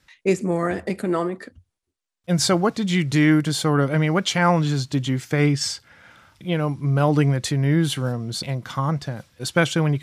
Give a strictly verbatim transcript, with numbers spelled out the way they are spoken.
is more economic. And so what did you do to sort of, I mean, what challenges did you face, you know, melding the two newsrooms and content, especially when you